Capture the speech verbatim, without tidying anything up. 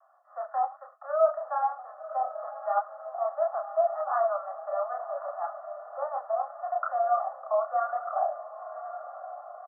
So Francis grew up beside him, stretched himself, and if a fit of idleness had overtaken him, then advanced to the cradle and pulled down the clay.